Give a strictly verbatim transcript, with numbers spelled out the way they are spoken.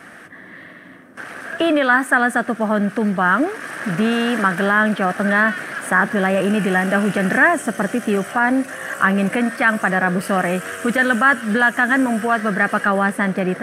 Inilah salah satu pohon tumbang di Magelang, Jawa Tengah saat wilayah ini dilanda hujan deras seperti tiupan angin kencang pada Rabu sore. Hujan lebat belakangan membuat beberapa kawasan jadi